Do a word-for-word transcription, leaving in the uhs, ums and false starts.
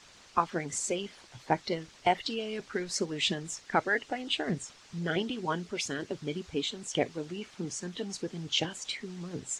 offering safe, effective, F D A-approved solutions covered by insurance. ninety-one percent of M I D I patients get relief from symptoms within just two months.